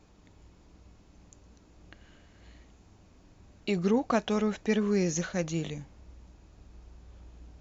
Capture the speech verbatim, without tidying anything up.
игру которую впервые заходили